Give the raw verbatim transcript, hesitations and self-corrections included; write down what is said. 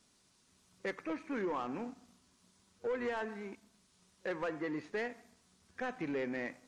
Εκτός του Ιωάννου, όλοι οι άλλοι Ευαγγελιστές κάτι λένε